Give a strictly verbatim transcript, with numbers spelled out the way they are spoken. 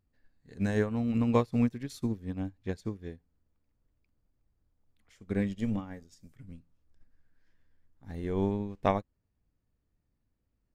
Né, eu não, não gosto muito de S U V, né? De S U V. Acho grande demais, assim, pra mim. Aí eu tava